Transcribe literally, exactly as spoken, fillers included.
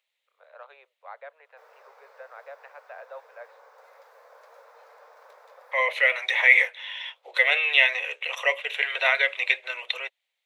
رهيب، وعجبني تمثيله جدا، وعجبني حتى اداؤه في الاكشن. اه فعلا دي حقيقة، وكمان يعني الإخراج في الفيلم ده عجبني جدا، وطريقة